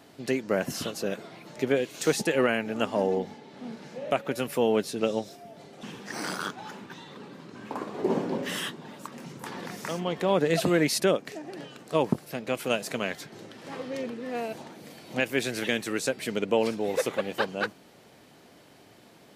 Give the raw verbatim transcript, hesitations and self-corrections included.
Deep breaths, that's it. Give it a twist it around in the hole. Backwards and forwards a little. Oh my god, it is really stuck. Oh, thank God for that, it's come out. That really hurt. I had visions of going to reception with a bowling ball stuck on your thumb then.